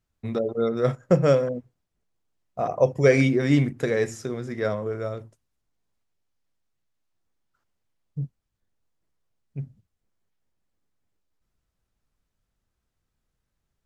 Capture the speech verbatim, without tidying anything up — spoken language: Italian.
Da- da- da- Ah, oppure Ri- Limitless, come si chiama quell'altro?